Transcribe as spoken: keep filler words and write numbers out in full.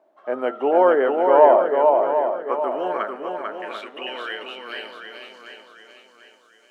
and the glory of God. But the woman, the woman is the glory of God.